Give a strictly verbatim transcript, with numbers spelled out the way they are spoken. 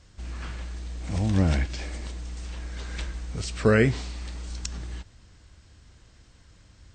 All right. Let's pray.